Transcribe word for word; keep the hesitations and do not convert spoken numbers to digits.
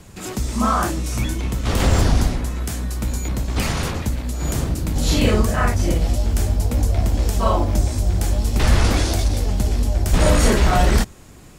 Mines. Shield active. Bomb. Autopilot.